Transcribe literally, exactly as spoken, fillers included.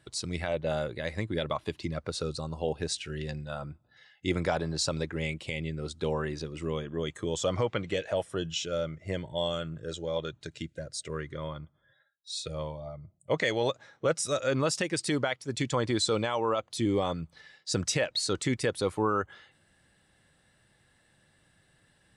And we had, uh, I think we got about fifteen episodes on the whole history, and um, even got into some of the Grand Canyon, those dories. It was really, really cool. So I'm hoping to get Helfrich, um, him on as well to, to keep that story going. So, um, okay, well, let's, uh, and let's take us to back to the two twenty-two. So now we're up to um, some tips. So two tips. So if we're,